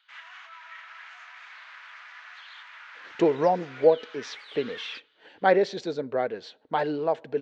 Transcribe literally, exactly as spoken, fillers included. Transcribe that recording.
To run what is finished. My dear sisters and brothers, my loved